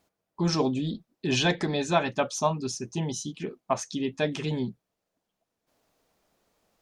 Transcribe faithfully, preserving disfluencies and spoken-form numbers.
Aujourd'hui, Jacques Mézard est absent de cet hémicycle parce qu'il est à Grigny.